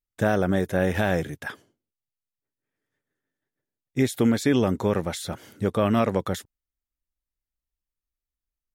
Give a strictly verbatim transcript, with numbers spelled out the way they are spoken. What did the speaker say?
Täällä meitä ei häiritä. Istumme sillan korvassa, joka on arvokas